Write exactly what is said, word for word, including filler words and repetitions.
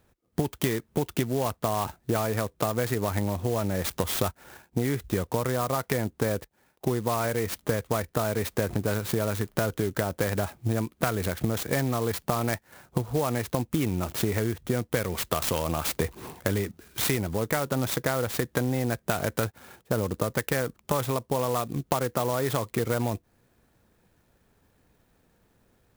putki, putki vuotaa ja aiheuttaa vesivahingon huoneistossa, niin yhtiö korjaa rakenteet, kuivaa eristeet, vaihtaa eristeet, mitä siellä sitten täytyykään tehdä. Ja tämän lisäksi myös ennallistaa ne huoneiston pinnat siihen yhtiön perustasoon asti. Eli siinä voi käytännössä käydä sitten niin, että, että siellä joudutaan tekemään toisella puolella pari taloa isokin remontti.